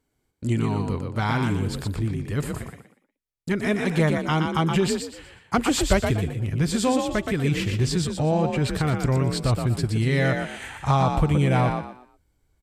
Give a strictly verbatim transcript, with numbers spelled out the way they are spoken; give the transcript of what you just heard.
you know, you know the, the value, value is completely different. different. And, and, and again, again I'm, I'm just, I'm just speculating here. This is all speculation. This is all just kind of throwing stuff into the air, uh, putting it out